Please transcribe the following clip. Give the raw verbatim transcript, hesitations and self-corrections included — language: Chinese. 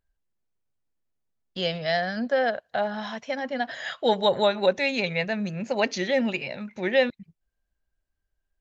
演员的呃，天呐天呐，我我我我对演员的名字我只认脸不认